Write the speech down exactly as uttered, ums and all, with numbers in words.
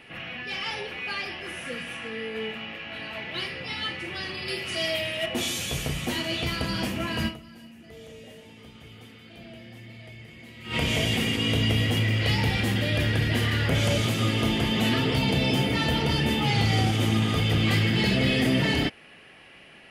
Yeah, you fight the system. When you're twenty-two, have a young crowd.